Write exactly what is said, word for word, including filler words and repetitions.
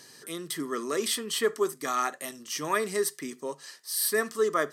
into relationship with God and join his people simply by